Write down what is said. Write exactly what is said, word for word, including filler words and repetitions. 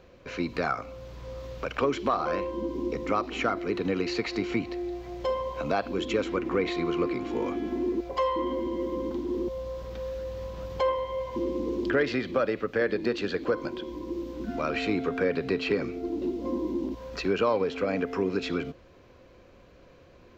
feet down. But close by, it dropped sharply to nearly sixty feet. And that was just what Gracie was looking for. Gracie's buddy prepared to ditch his equipment, while she prepared to ditch him. She was always trying to prove that she was